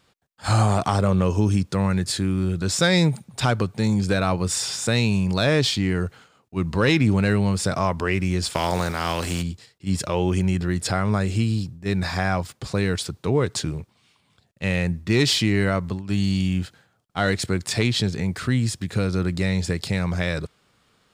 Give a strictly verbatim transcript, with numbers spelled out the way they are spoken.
uh, I don't know who he throwing it to. The same type of things that I was saying last year with Brady when everyone was saying, oh, Brady is falling out. He he's old. He needs to retire. I'm like, he didn't have players to throw it to. And this year, I believe our expectations increased because of the games that Cam had.